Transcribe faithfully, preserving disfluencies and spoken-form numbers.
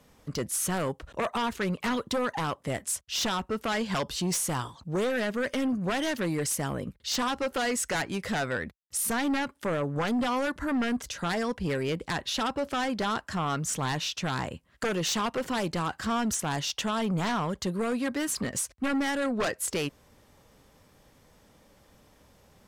soap, or offering outdoor outfits, Shopify helps you sell. Wherever and whatever you're selling, Shopify's got you covered. Sign up for a one dollar per month trial period at shopify.com slash try. Go to shopify.com slash try now to grow your business, no matter what stage.